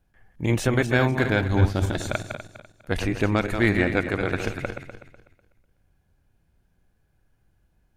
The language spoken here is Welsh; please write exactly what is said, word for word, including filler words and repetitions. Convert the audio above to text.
Ni'n symud mewn gyda'r nhw wythnos nesaf, felly dyma'r cyfeiriad ar gyfer y llyfrau.